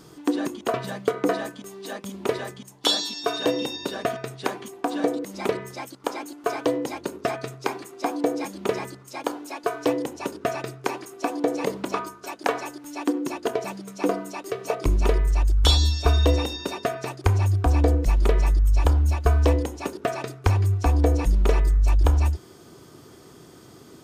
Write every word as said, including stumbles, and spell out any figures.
Jackie, Jackie, Jackie, Jackie, Jackie, Jackie, Jackie, Jackie, Jackie, Jackie, Jackie, Jackie, Jackie, Jackie, Jackie, Jackie, Jackie, Jackie, Jackie, Jackie, Jackie, Jackie, Jackie, Jackie, Jackie,